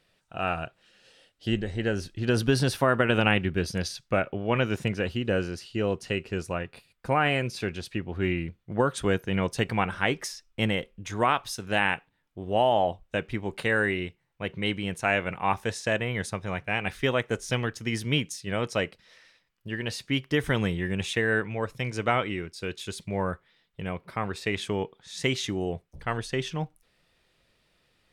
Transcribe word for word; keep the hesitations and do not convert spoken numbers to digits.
Uh, he he does he does business far better than I do business. But one of the things that he does is he'll take his like clients or just people who he works with, and he'll take them on hikes, and it drops that wall that people carry, like maybe inside of an office setting or something like that. And I feel like that's similar to these meets. You know, it's like you're going to speak differently. You're going to share more things about you. So it's just more, you know, conversational, conversational, conversational.